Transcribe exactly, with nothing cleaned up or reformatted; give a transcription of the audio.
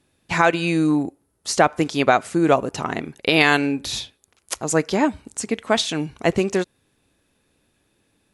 how do you stop thinking about food all the time? And I was like, yeah, it's a good question. I think there's